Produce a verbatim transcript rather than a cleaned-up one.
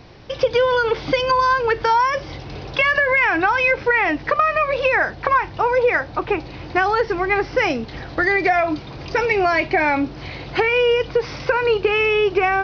To do a little sing-along with us? Gather around, all your friends. Come on over here. Come on, over here. Okay, now listen, we're going to sing. We're going to go something like, um, hey, it's a sunny day down